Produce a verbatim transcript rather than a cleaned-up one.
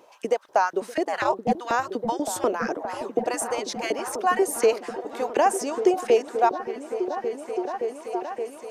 e deputado federal Eduardo Bolsonaro. O presidente quer esclarecer o que o Brasil tem feito para